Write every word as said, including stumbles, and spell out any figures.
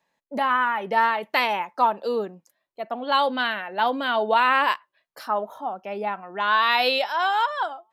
ได้ได้แต่ก่อนอื่นแกต้องเล่ามาเล่ามาว่าเขาขอแกอย่างไรเออ